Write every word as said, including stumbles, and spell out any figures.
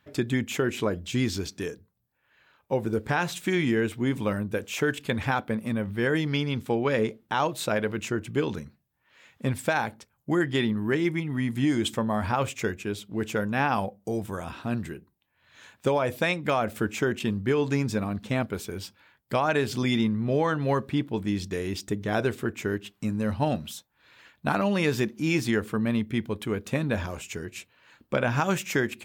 to do church like Jesus did. Over the past few years, we've learned that church can happen in a very meaningful way outside of a church building. In fact, we're getting raving reviews from our house churches, which are now over a hundred. Though I thank God for church in buildings and on campuses, God is leading more and more people these days to gather for church in their homes. Not only is it easier for many people to attend a house church, but a house church